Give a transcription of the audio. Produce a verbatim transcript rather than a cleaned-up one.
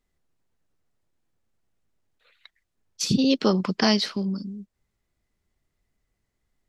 基本不带出门。